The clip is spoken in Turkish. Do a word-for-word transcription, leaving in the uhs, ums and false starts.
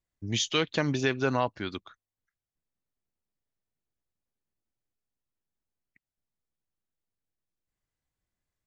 Müstoyken biz evde ne yapıyorduk?